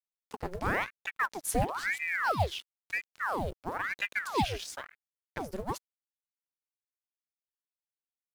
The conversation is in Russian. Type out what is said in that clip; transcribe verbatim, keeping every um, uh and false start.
Тут видишь? Движешься. С другой